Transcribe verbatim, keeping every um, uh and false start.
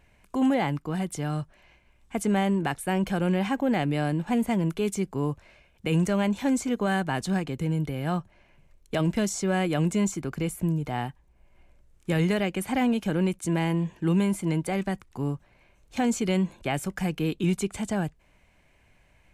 꿈을 안고 하죠. 하지만 막상 결혼을 하고 나면 환상은 깨지고 냉정한 현실과 마주하게 되는데요. 영표 씨와 영진 씨도 그랬습니다. 열렬하게 사랑해 결혼했지만 로맨스는 짧았고 현실은 야속하게 일찍 찾아왔다.